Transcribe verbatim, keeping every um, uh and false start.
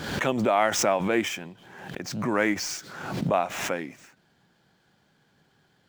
When it comes to our salvation, it's grace by faith.